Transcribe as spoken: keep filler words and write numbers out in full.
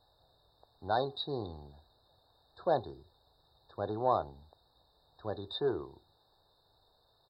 nineteen, twenty, twenty-one, twenty-two.